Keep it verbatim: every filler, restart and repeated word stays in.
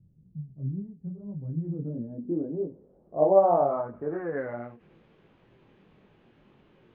क्षेत्रमा भनिएको छ यहाँ के भने अब के अरे